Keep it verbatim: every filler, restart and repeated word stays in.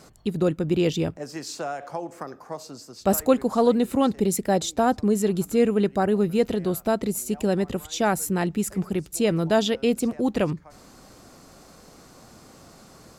и вдоль побережья. Поскольку холодный фронт пересекает штат, мы зарегистрировали порывы ветра до ста тридцати километров в час на Альпийском хребте, но даже этим утром